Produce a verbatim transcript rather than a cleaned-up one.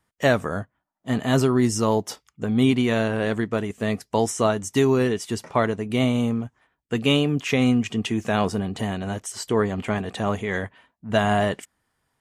ever. And as a result, the media, everybody thinks both sides do it. It's just part of the game. The game changed in two thousand ten, and that's the story I'm trying to tell here, that